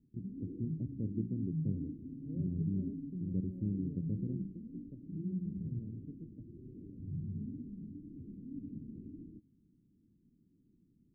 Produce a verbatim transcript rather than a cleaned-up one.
تكون أكثر جدا للطلبة المدرسين والدكاترة.